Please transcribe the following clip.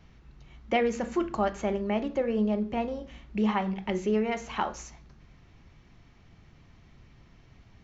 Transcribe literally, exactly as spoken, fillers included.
there is a food court selling Mediterranean Penne behind Azaria's house